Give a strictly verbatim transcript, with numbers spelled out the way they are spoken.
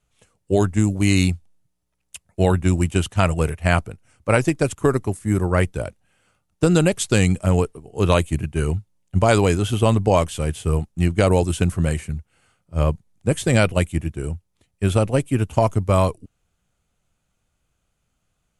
or do we, or do we just kind of let it happen? But I think that's critical for you to write that. Then the next thing I w- would like you to do, and by the way, this is on the blog site, so you've got all this information. Uh, next thing I'd like you to do is I'd like you to talk about